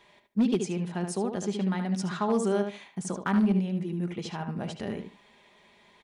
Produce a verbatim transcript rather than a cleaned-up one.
Mir geht es jedenfalls so, dass ich in meinem Zuhause es so angenehm wie möglich haben möchte.